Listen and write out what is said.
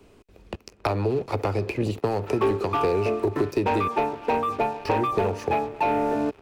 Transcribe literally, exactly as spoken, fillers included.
Hamon apparaît publiquement en tête du cortège, aux côtés d'Élie Jean-Luc Mélenchon.